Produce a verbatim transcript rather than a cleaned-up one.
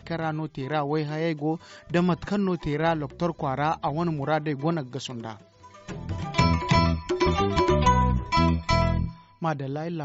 kara no tera wai hayego da matkan no tera loktor kwara a wani muradai gona gasunda madalla